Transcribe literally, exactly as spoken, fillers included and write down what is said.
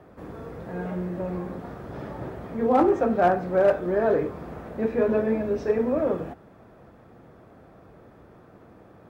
And um, you wonder sometimes, really, if you're living in the same world.